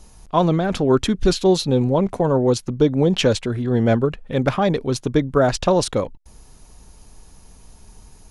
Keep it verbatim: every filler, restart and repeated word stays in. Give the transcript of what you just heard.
On the mantel were two pistols, and in one corner was the big Winchester, he remembered, and behind it was the big brass telescope.